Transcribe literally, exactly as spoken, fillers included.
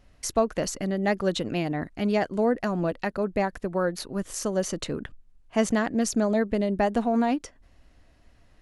spoke this in a negligent manner, and yet Lord Elmwood echoed back the words with solicitude. "Has not Miss Milner been in bed the whole night?"